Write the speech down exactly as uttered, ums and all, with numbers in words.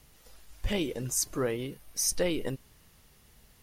Pay and Spray stay in